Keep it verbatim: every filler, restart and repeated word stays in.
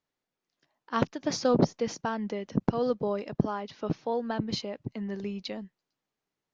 After the Subs disbanded, Polar Boy applied for full membership in the Legion.